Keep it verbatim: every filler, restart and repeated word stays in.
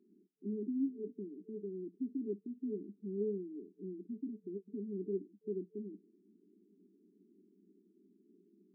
然后他还把这个特殊的知识还有呃特殊的学习还有这个这个资料。